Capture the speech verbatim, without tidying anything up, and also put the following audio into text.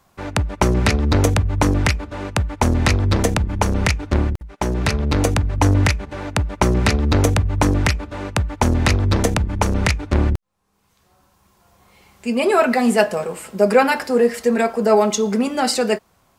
W imieniu organizatorów, do grona których w tym roku dołączył Gminny Ośrodek